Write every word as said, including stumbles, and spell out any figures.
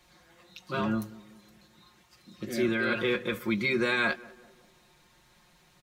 Well, you know, it's yeah, either yeah. if, if we do that,